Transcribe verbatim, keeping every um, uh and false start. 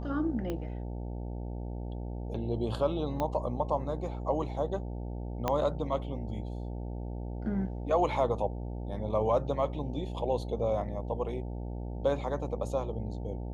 مطعم ناجح؟ اللي بيخلي المط- المطعم ناجح اول حاجه ان هو يقدم اكل نظيف. امم دي اول حاجه طبعا، يعني لو قدم اكل نظيف خلاص كده يعني يعتبر ايه، باقي الحاجات هتبقى سهله بالنسبه له.